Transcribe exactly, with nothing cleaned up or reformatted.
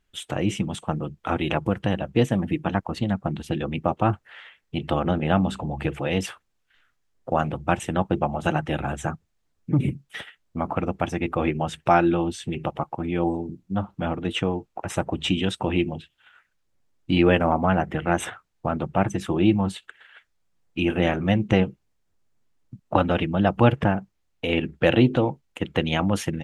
asustadísimos. Cuando abrí la puerta de la pieza, me fui para la cocina cuando salió mi papá y todos nos miramos como que fue eso. Cuando, parce, no, pues vamos a la terraza. Me acuerdo, parce, que cogimos palos, mi papá cogió, no, mejor dicho, hasta cuchillos cogimos. Y bueno, vamos a la terraza. Cuando, parce, subimos y realmente cuando abrimos la puerta, el perrito que teníamos en,